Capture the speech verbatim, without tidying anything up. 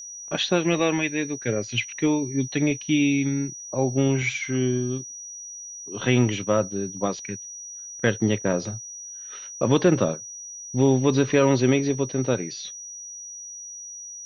Acho que estás-me a dar uma ideia do caraças, porque eu, eu tenho aqui hum, alguns eh, rings vá, de, de basquete perto da minha casa. Ah, vou tentar. Vou, vou desafiar uns amigos e vou tentar isso.